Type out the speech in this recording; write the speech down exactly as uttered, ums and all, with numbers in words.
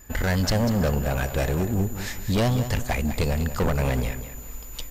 rancangan undang-undang atau R U U yang terkait dengan kewenangannya.